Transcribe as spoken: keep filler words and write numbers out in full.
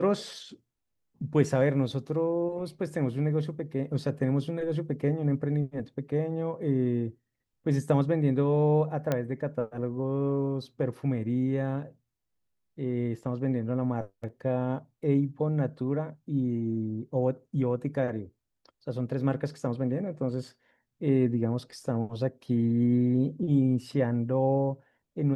Nosotros, pues a ver, nosotros pues tenemos un negocio pequeño, o sea, tenemos un negocio pequeño, un emprendimiento pequeño, eh, pues estamos vendiendo a través de catálogos, perfumería, eh, estamos vendiendo la marca Avon Natura y, O- y O Boticario. O sea, son tres marcas que estamos vendiendo, entonces eh, digamos que estamos aquí iniciando